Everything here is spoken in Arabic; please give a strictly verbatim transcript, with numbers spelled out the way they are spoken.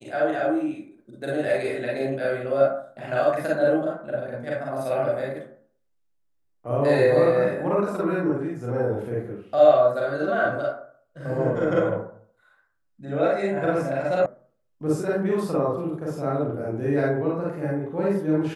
قوي قوي قدام الأج- الاجانب قوي، اللي هو احنا اه كسبنا روما لما كان فيها محمد صلاح لو فاكر. اه، مره كس... اه. مره كسب ريال مدريد زمان انا فاكر. آه، زمان زمان بقى. اه اه. دلوقتي لا احنا بس احنا خسرنا. بس الان بيوصل على طول لكاس العالم للانديه، يعني برضك يعني كويس، يعني مش